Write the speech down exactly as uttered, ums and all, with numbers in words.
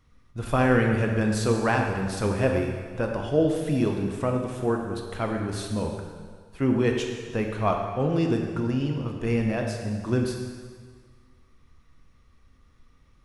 The firing had been so rapid and so heavy that the whole field in front of the fort was covered with smoke, through which they caught only the gleam of bayonets and glimpses